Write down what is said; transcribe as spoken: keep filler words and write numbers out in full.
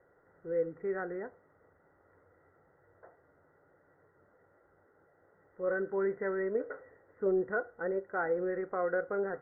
वेलची घालूया. पुरणपोळीच्या वेळी मी सुंठ आणि काळी मिरी पावडर पण घातली.